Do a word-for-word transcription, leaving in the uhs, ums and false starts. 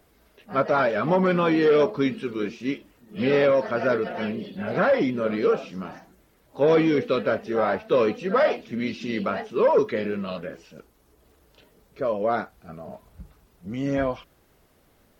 またやもめの家を食いつぶし、見栄を飾るために長い祈りをします。こういう人たちは人一倍厳しい罰を受けるのです。今日はあの見栄を